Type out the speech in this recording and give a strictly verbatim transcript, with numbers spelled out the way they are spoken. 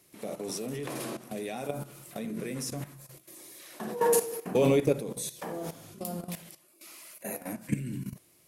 a Rosângela, a Yara, a imprensa. Boa noite a todos. Boa noite. É...